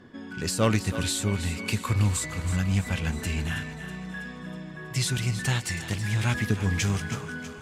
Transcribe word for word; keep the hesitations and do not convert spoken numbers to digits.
Le solite persone che conoscono la mia parlantina, disorientate dal mio rapido buongiorno,